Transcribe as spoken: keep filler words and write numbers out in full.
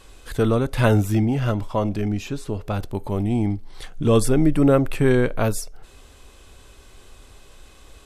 اختلال تنظیمی هم خوانده میشه صحبت بکنیم، لازم میدونم که از